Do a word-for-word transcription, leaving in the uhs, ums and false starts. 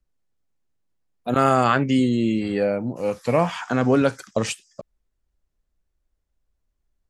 انا عندي آه، م- اقتراح. انا بقول لك